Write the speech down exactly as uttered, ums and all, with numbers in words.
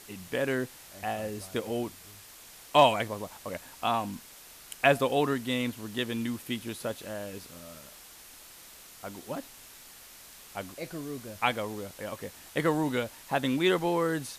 better as the old. Oh, Xbox Live. Okay. Um, as the older games were given new features such as uh, what? Ikaruga. Ikaruga. Yeah. Okay. Ikaruga having leaderboards